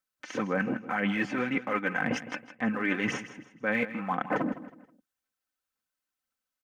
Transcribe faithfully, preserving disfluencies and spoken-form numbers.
Seven are usually organized and released by month.